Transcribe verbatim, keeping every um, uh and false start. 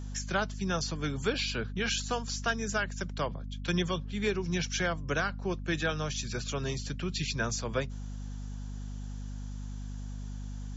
strat finansowych wyższych, niż są w stanie zaakceptować. To niewątpliwie również przejaw braku odpowiedzialności ze strony instytucji finansowej